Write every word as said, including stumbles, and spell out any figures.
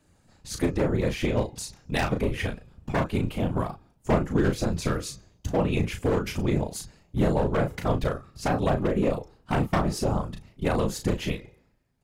Skid area shields, navigation, parking camera, front rear sensors, twenty inch forged wheels, yellow rev counter, satellite radio, hi-fi sound, yellow stitching.